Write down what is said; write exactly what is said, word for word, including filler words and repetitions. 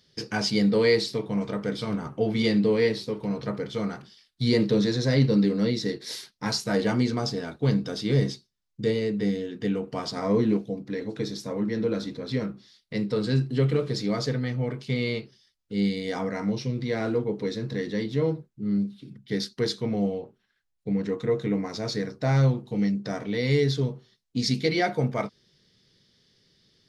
haciendo esto con otra persona o viendo esto con otra persona. Y entonces es ahí donde uno dice, hasta ella misma se da cuenta, ¿sí ves? De, de, de lo pasado y lo complejo que se está volviendo la situación. Entonces yo creo que sí va a ser mejor que eh, abramos un diálogo pues entre ella y yo, mmm, que es pues como, como yo creo que lo más acertado, comentarle eso. Y sí quería compartir